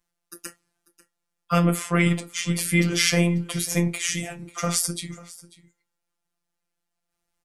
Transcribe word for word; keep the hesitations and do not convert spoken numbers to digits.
I'm afraid she'd feel ashamed to think she hadn't trusted you.